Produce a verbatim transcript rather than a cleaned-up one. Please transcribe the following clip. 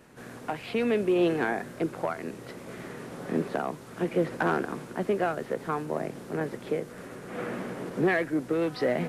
a human being are important. And so, I guess, I don't know. I think I was a tomboy when I was a kid. And then I grew boobs, eh?